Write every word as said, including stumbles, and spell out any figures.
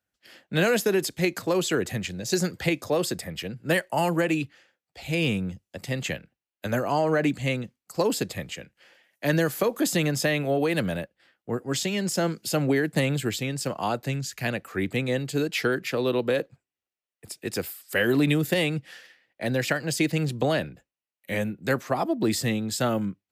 Now notice that it's pay closer attention. This isn't pay close attention. They're already paying attention, and they're already paying close attention. And they're focusing and saying, well, wait a minute. We're, we're seeing some, some weird things. We're seeing some odd things kind of creeping into the church a little bit. It's, it's a fairly new thing, and they're starting to see things blend. And they're probably seeing some